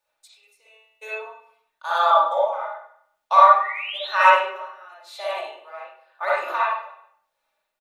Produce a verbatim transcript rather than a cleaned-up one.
to, um, or are you even hiding behind shame, right? Are you hiding?